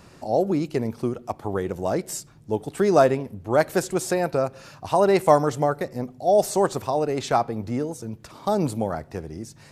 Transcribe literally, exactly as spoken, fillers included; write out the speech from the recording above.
all week and include a parade of lights, local tree lighting, breakfast with Santa, a holiday farmers market, and all sorts of holiday shopping deals and tons more activities.